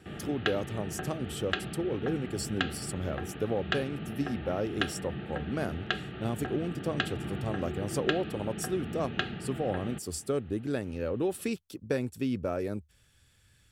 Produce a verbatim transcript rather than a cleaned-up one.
trodde att hans tankkött tålde hur mycket snus som helst. Det var Bengt Wiberg i Stockholm. Men när han fick ont i tandköttet och tandläkaren sa åt honom att sluta så var han inte så stöddig längre. Och då fick Bengt Wiberg en